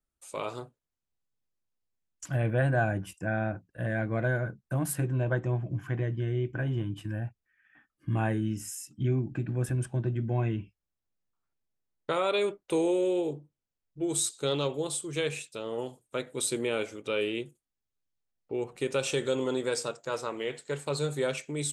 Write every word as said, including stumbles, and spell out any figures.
Farra. É verdade, tá? É, agora tão cedo, né? Vai ter um, um feriadinho aí pra gente, né? Mas e o que que você nos conta de bom aí? Cara, eu tô buscando alguma sugestão. Vai que você me ajuda aí. Porque tá chegando meu aniversário de casamento. Quero fazer uma viagem com minha